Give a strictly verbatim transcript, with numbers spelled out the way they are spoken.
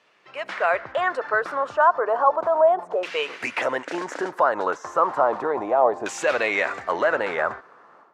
gift card, and a personal shopper to help with the landscaping. Become an instant finalist sometime during the hours of seven a.m., eleven a.m.,